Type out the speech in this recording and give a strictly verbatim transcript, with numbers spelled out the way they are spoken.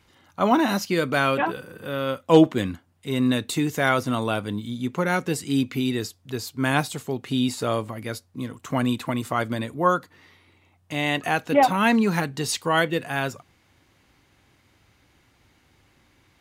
I want to ask you about yeah. uh, Open. In uh, two thousand eleven, you put out this E P, this this masterful piece of, I guess, you know, twenty, twenty-five minute work. And at the yeah. time, you had described it as